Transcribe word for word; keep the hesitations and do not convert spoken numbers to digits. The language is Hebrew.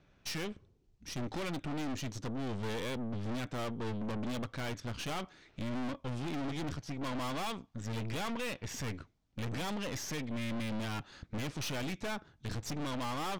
חושב שעם כל הנתונים שהצטברו בבנייה בקיץ ועכשיו, אם מגיעים לחצי גמר מערב, זה לגמרי הישג. לגמרי הישג מאיפה שעלית לחצי גמר מערב,